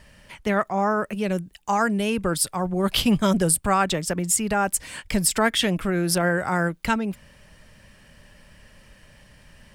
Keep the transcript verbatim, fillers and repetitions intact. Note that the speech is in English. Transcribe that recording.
There are, you know, our neighbors are working on those projects. I mean, C DOT's construction crews are, are coming